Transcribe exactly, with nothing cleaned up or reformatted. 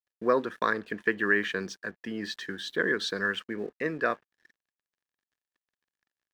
well-defined configurations at these two stereocenters, we will end up